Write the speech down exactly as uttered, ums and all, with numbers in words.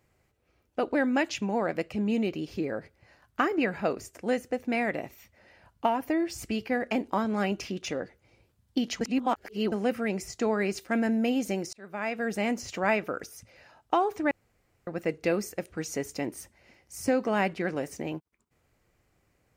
But we're much more of a community here. I'm your host, Lisbeth Meredith, author, speaker, and online teacher. Each week, delivering stories from amazing survivors and strivers, all throughout with a dose of persistence. So glad you're listening.